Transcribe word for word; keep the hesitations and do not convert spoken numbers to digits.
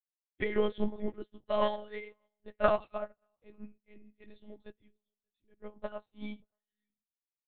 pero somos un resultado de, de trabajar en, en, en esos objetivos. Si me preguntas así,